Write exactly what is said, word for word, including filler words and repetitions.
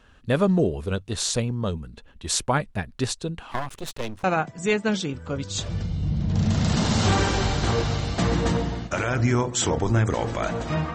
Never more than at this same moment, despite that distant, half-disdainful... Zvijezdan Živković. Radio Slobodna Evropa.